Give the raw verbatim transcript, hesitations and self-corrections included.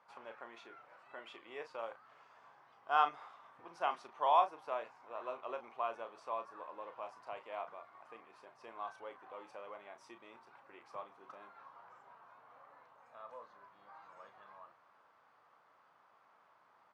from their premiership premiership year. So um, I wouldn't say I'm surprised. I'd say eleven players over the side's a lot, a lot of players to take out. But I think you've seen last week the Doggies how they went against Sydney. It's pretty exciting for the team. Uh, what was the review from the weekend like?